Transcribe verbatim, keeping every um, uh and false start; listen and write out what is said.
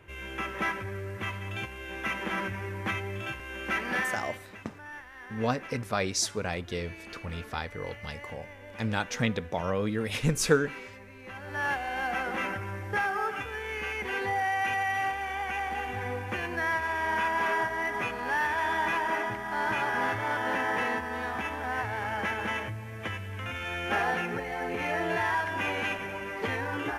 Self. What advice would I give twenty-five-year-old Michael? I'm not trying to borrow your answer.